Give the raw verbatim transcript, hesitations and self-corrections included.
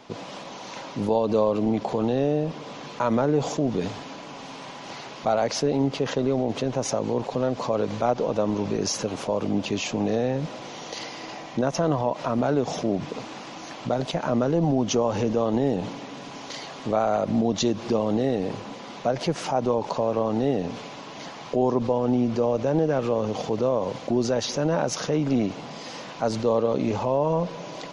وادار میکنه عمل خوبه. برعکس این که خیلی ممکن تصور کنن کار بد آدم رو به استغفار میکشونه، نه تنها عمل خوب بلکه عمل مجاهدانه و مجدانه، بلکه فداکارانه، قربانی دادن در راه خدا، گذشتن از خیلی از دارایی ها